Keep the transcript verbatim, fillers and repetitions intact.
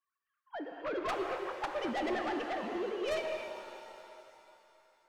அது கொடுவாங்க அப்படி தண்டனை வாங்கி தர முடியலையே.